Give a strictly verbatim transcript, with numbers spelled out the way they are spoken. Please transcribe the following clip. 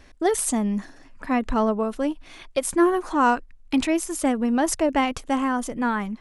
"Listen," cried Paula Wolfley. "It's nine o'clock, and Teresa said we must go back to the house at nine.